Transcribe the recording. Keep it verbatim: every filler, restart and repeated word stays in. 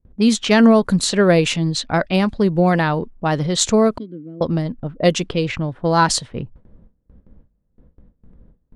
These general considerations are amply borne out by the historical development of educational philosophy.